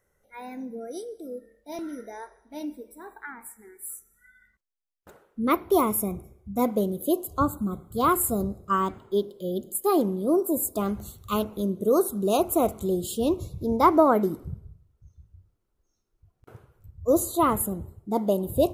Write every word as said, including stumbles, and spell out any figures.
I am going to tell you the benefits of asanas. Matyasana. The benefits of Matyasana are it aids the immune system and improves blood circulation in the body. Ustrasana. The benefit